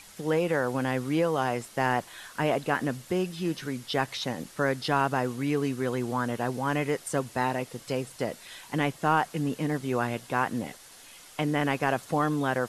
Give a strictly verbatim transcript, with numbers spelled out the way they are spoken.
later when I realized that I had gotten a big, huge rejection for a job I really, really wanted. I wanted it so bad I could taste it. And I thought in the interview I had gotten it. And then I got a form letter